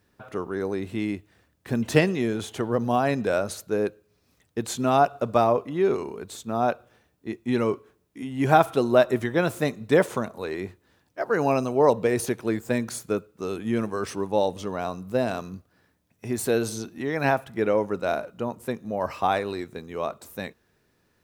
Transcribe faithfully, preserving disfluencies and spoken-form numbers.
Really, he continues to remind us that it's not about you. It's not, you know, you have to let, if you're going to think differently, everyone in the world basically thinks that the universe revolves around them. He says, you're going to have to get over that. Don't think more highly than you ought to think.